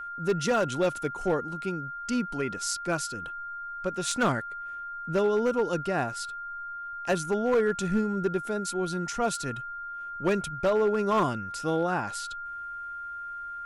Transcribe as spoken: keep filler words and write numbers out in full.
The judge left the court looking deeply disgusted, but the Snark, though a little aghast, as the lawyer to whom the defense was entrusted, went bellowing on to the last.